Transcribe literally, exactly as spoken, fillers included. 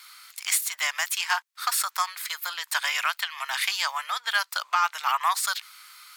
استدامتها، خاصة في ظل التغيرات المناخية وندرة بعض العناصر